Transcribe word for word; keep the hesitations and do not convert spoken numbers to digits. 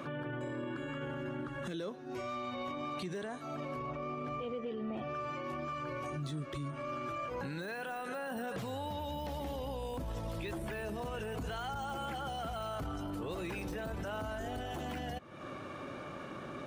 Hello, किधर है? तेरे दिल में। झूठी मेरा महबूब किसे होर दा हो ही जाता है।